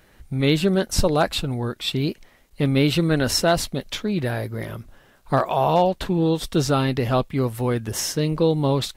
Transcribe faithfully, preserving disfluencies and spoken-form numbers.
measurement selection worksheet, and measurement assessment tree diagram are all tools designed to help you avoid the single most